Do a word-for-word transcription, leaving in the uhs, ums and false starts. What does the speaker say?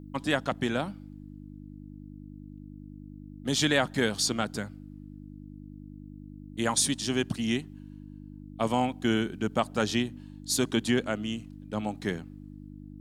chanter a cappella, mais je l'ai à cœur ce matin. Et ensuite, je vais prier avant que de partager ce que Dieu a mis dans mon cœur.